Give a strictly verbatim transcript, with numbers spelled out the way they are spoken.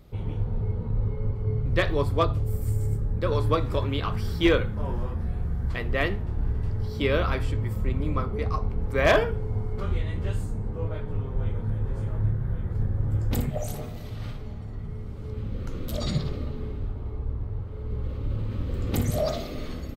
Maybe. That was what that was what got me up here. Oh, okay. And then here I should be flinging my way up there? Okay, and then just go back to where you were going.